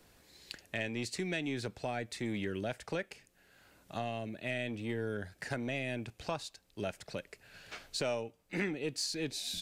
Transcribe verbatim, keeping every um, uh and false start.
And these two menus apply to your left click um, and your command plus left click. So it's it's